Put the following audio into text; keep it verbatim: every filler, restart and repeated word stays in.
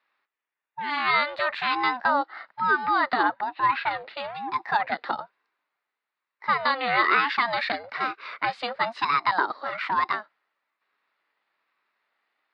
女人就只能够默默的不作声，拼命的磕着头。看到女人哀伤的神态而兴奋起来的老华说道：